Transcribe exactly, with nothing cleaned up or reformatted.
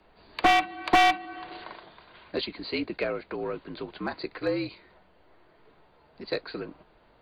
As you can see, the garage door opens automatically. It's excellent.